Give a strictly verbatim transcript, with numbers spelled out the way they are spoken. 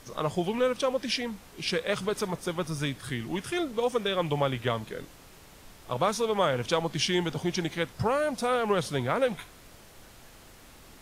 אנחנו עוברים ל-אלף תשע מאות תשעים, שאיך בעצם הצוות הזה התחיל. הוא התחיל באופן די רנדומלי גם כן. ארבעה עשר במאי אלף תשע מאות תשעים בתוכנית שנקראת Prime Time Wrestling. היה להם